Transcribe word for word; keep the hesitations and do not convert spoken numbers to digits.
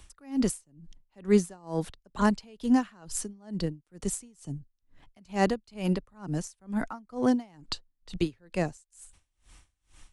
Grandison had resolved upon taking a house in London for the season, and had obtained a promise from her uncle and aunt to be her guests.